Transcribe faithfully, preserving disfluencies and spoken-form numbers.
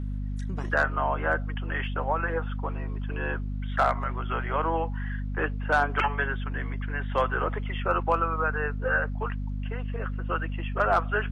بله. در نهایت میتونه اشتغال حفظ کنه، میتونه سرمایه گذاری ها رو به انجام برسونه، میتونه صادرات کشور رو بالا ببره، کل کیک اقتصاد کشور افزایش